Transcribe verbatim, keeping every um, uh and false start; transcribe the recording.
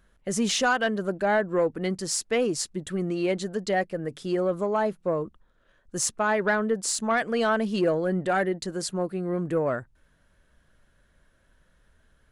As he shot under the guard rope and into space between the edge of the deck and the keel of the lifeboat, the spy rounded smartly on a heel and darted to the smoking room door.